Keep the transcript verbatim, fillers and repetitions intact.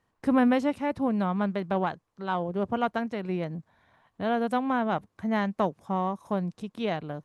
คือมันไม่ใช่แค่ทุนเนาะมันเป็นประวัติเราด้วยเพราะเราตั้งใจเรียนแล้วเราจะต้องมาแบบคะแนนตกเพราะคนขี้เกียจเหรอ